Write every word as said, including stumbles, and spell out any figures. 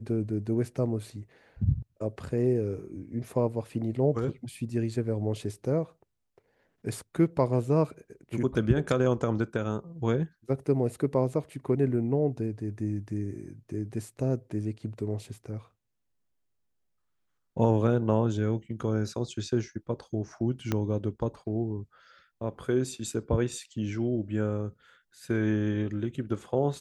de, de, de West Ham aussi. Après, euh, une fois avoir fini Londres, Ouais. je me suis dirigé vers Manchester. Est-ce que par hasard, Du tu coup, t'es bien connais calé en termes de terrain. Ouais. exactement, est-ce que par hasard tu connais le nom des, des, des, des, des- des stades des équipes de Manchester? En vrai, non, j'ai aucune connaissance. Tu sais, je suis pas trop au foot, je regarde pas trop. Après, si c'est Paris qui joue ou bien c'est l'équipe de France,